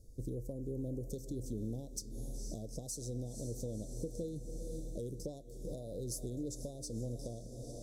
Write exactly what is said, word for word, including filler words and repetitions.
If you're a Farm Bureau member, fifty. If you're not, uh, classes on that one are filling up quickly. eight o'clock uh, is the English class, and one o'clock